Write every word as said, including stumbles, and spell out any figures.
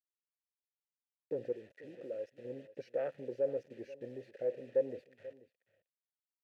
Unter den Flugleistungen bestachen besonders die Geschwindigkeit und Wendigkeit.